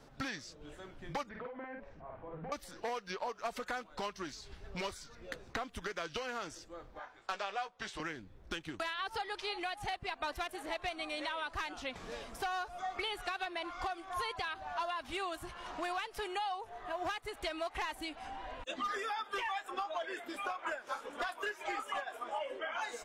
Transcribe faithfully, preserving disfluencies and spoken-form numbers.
Please, both the government, both all the all African countries must come together, join hands, and allow peace to reign. Thank you. We are absolutely not happy about what is happening in our country. So please, government, consider our views. We want to know what is democracy. You have to fight more police to stop them. That's this is there.